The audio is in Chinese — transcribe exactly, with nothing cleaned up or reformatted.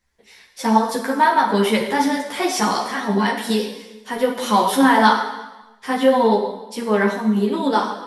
小猴子跟妈妈过去，但是太小了，它很顽皮，它就跑出来了，它就结果然后迷路了。